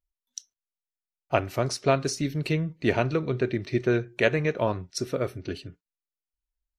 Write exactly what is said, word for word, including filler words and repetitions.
Anfangs plante Stephen King, die Handlung unter dem Titel "Getting It On" zu veröffentlichen.